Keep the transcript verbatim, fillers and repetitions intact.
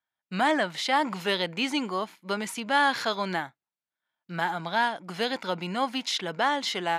מה לבשה גברת דיזינגוף במסיבה האחרונה? מה אמרה גברת רבינוביץ' לבעל שלה